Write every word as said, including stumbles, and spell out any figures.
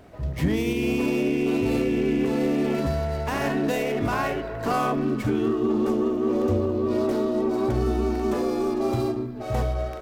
Dream, and they might come true.